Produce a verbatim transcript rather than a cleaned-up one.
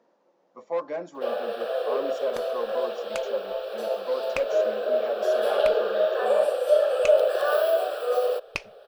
Before guns were invented, armies had to throw bullets at each other, and if the bullet touched you, you had to sit out until they had flown.